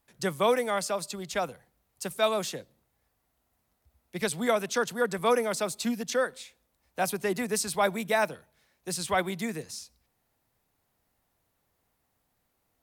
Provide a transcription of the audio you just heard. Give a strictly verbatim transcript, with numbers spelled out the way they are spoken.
devoting ourselves to each other, to fellowship. Because we are the church. We are devoting ourselves to the church. That's what they do. This is why we gather. This is why we do this.